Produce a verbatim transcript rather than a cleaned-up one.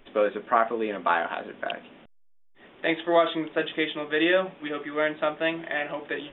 dispose of properly in a biohazard bag. Thanks for watching this educational video. We hope you learned something and hope that you